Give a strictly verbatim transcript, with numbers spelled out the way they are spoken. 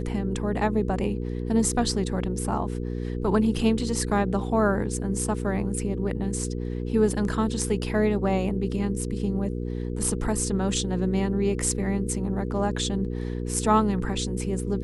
him toward everybody, and especially toward himself. But when he came to describe the horrors and sufferings he had witnessed, he was unconsciously carried away and began speaking with the suppressed emotion of a man re-experiencing in recollection strong impressions he has lived